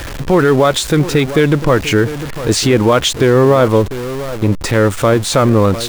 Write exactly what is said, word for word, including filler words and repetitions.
The porter watched them take their departure as he had watched their arrival in terrified somnolence.